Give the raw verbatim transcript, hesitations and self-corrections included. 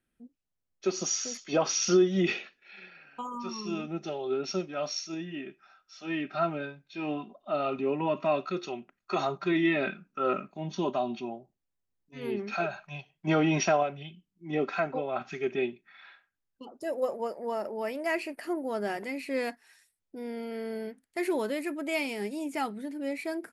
就是比较失意，就是哦，那种人生比较失意，所以他们就呃流落到各种各行各业的工作当中。你嗯，看，你你有印象吗？你你有看过吗？这个电影？我对我我我我应该是看过的，但是，嗯，但是我对这部电影印象不是特别深刻。